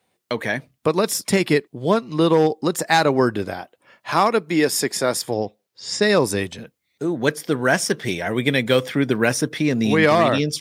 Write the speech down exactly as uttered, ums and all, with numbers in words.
Okay. But let's take it one little, let's add a word to that. How to be a successful sales agent. Ooh, what's the recipe? Are we going to go through the recipe and the we ingredients are.